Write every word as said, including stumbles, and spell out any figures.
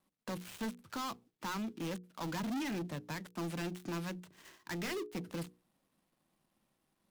to wszystko tam jest ogarnięte, tak? Są wręcz nawet agencje, które